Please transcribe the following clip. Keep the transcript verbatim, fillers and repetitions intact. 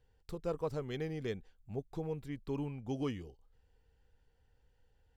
ব্যর্থতার কথা মেনে নিলেন মুখ্যমন্ত্রী তরুণ গগৈও